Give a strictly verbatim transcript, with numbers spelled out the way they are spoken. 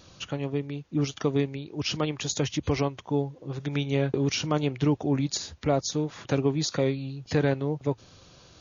mieszkaniowymi i użytkowymi, utrzymaniem czystości, porządku w gminie, utrzymaniem dróg, ulic, placów, targowiska i terenu wokół